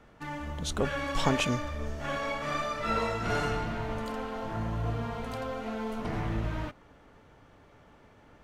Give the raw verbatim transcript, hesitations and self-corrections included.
Just go punch him.